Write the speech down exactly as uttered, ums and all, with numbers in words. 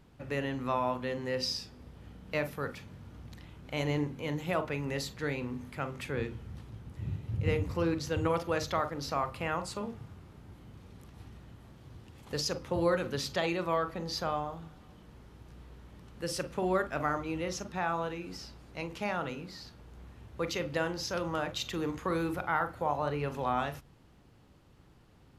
I've been involved in this effort and in, in helping this dream come true. It includes the Northwest Arkansas Council, the support of the state of Arkansas, the support of our municipalities and counties, which have done so much to improve our quality of life.